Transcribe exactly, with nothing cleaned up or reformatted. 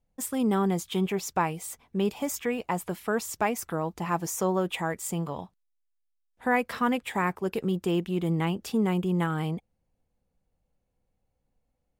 previously known as Ginger Spice, made history as the first Spice Girl to have a solo chart single. Her iconic track Look at Me debuted in nineteen ninety-nine